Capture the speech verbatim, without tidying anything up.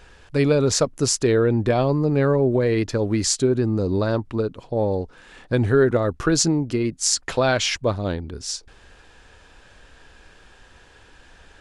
They led us up the stair and down the narrow way till we stood in the lamplit hall and heard our prison gates clash behind us.